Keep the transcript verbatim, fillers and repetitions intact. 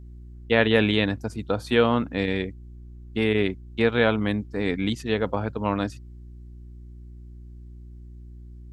¿Qué haría Lee en esta situación? Eh, ¿qué, qué realmente Lee sería capaz de tomar una decisión?